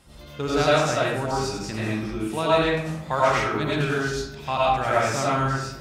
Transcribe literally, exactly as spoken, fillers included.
Those outside forces can include flooding, harsher winters, hot, dry summers,